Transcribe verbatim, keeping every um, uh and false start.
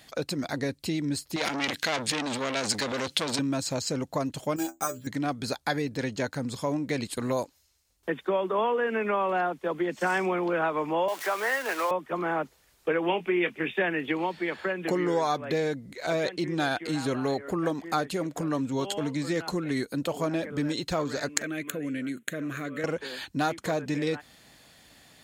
اتمعقتي مستي أمريكا فنزويلا زقبلتو زمساسل كوانت خونه أبدقنا بزعبي درجة كم زخون قليت له. It's called all in and all out. There'll be a time when we'll have them all come in and all come out. But it won't be a percentage. It won't be a friend of كله عبد إننا إزلوا كلهم آتيهم كلهم زوج ولجزء كله أنت خانة بمئة وزع أنا يكونني كم هاجر ناتكا دليت